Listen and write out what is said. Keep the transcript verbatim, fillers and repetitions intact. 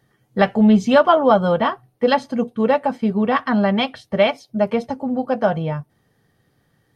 La comissió avaluadora té l'estructura que figura en l'annex tres d'aquesta convocatòria.